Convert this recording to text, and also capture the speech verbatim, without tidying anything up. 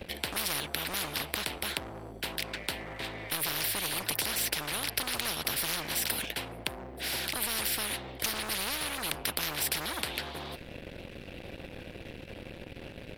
När hjälper mamma och pappa? Och varför är inte klasskamraterna glada för hennes skull? Och varför prenumererar de inte på hennes kanal?